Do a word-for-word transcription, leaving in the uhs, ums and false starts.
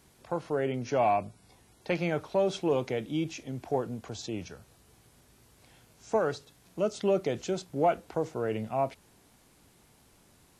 perforating job, taking a close look at each important procedure. First, let's look at just what perforating option.